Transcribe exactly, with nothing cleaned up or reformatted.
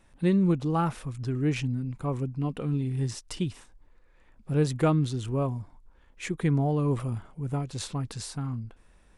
An inward laugh of derision uncovered not only his teeth, but his gums as well, shook him all over without the slightest sound.